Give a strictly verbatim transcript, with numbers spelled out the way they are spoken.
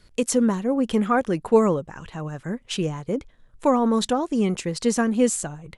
It's a matter we can hardly quarrel about, however, she added, for almost all the interest is on his side.